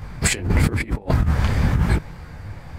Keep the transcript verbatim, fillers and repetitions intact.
option for people